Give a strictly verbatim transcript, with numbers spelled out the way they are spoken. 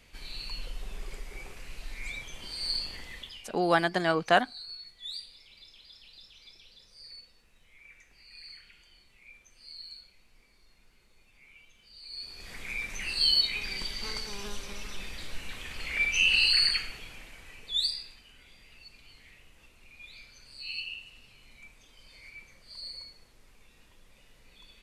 Uh, a Nathan le va a gustar.